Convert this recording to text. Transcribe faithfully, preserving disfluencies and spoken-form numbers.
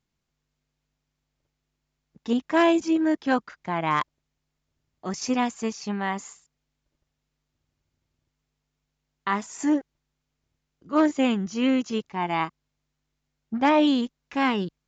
議会事務局からお知らせします。明日午前じゅうじからだいいっかい